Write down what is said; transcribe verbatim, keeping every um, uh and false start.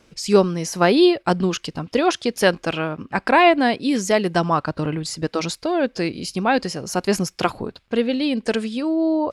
съемные свои, однушки, там, трешки, центр, окраина, и взяли дома, которые люди себе тоже стоят, и снимают, и, соответственно, страхуют. Провели интервью,